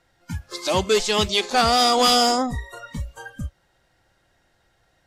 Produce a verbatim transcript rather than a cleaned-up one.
Chciałbyś odjechała.